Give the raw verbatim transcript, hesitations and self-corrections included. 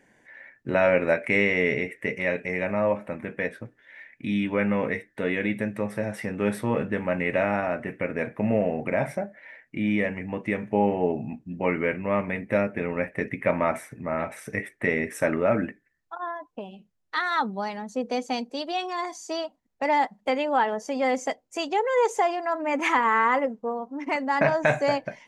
La verdad que este, he, he ganado bastante peso y bueno, estoy ahorita entonces haciendo eso de manera de perder como grasa y al mismo tiempo volver nuevamente a tener una estética más, más este, saludable. Ok. Ah, bueno, si te sentí bien así, pero te digo algo, si yo, desa- si yo no desayuno me da algo, me da, no sé,